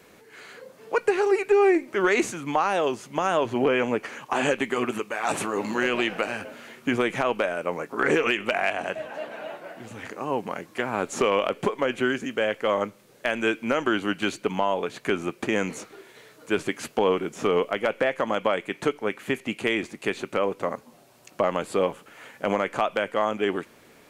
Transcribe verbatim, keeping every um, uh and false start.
What the hell are you doing? The race is miles, miles away. I'm like, I had to go to the bathroom really bad. He's like, how bad? I'm like, really bad. He's like, oh my God. So I put my jersey back on, and the numbers were just demolished because the pins just exploded. So I got back on my bike. It took like fifty Ks to catch the peloton by myself. And when I caught back on, they were